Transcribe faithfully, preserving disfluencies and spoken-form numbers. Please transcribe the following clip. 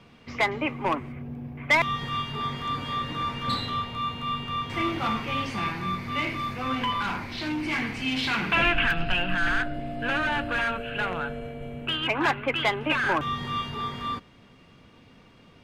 近 lift 門。香港機場 lift going up， 升降機上。低層地下 lower ground floor。請勿貼近 lift 門。